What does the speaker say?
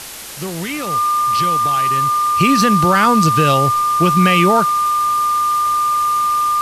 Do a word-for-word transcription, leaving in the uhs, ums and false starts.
The real Joe Biden, he's in Brownsville with Mayorkas.